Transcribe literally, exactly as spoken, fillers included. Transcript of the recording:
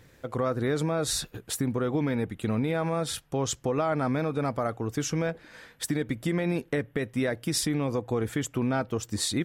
Ακροατριές μας στην προηγούμενη επικοινωνία μας πως πολλά αναμένονται να παρακολουθήσουμε στην επικείμενη επετειακή σύνοδο κορυφής του ΝΑΤΟ στη ΣΥΠ,